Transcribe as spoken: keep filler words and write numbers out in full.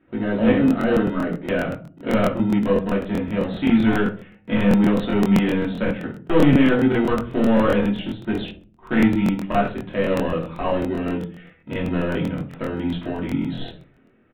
The guy's name Ironmike, yeah, uh, who we both like to inhale Caesar, and we also meet an eccentric billionaire who they work for, and it's just this crazy classic tale of Hollywood in the you know thirties, forties,